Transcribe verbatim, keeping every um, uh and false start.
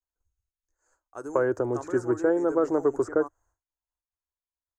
Поэтому чрезвычайно важно выпускать